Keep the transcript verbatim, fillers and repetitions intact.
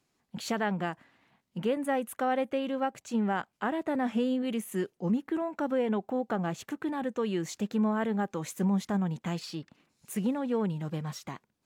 記者団が現在使われているワクチンは新たな変異ウイルスオミクロン株への効果が低くなるという指摘もあるがと質問したのに対し、次のように述べました。